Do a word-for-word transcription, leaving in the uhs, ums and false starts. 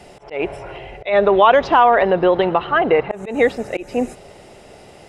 States. And the water tower and the building behind it have been here since eighteen